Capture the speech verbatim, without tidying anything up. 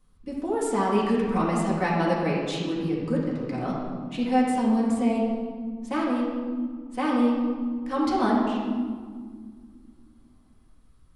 Before Sally could promise her grandmother Grace she would be a good little girl, she heard someone say, "Sally, Sally, come to lunch."